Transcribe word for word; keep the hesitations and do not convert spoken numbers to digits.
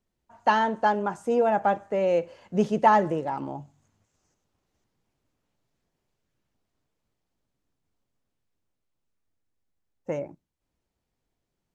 tan, tan masivo en la parte digital, digamos. Sí.